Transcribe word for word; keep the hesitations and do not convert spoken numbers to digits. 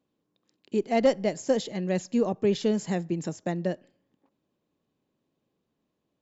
It added that search and rescue operations have been suspended.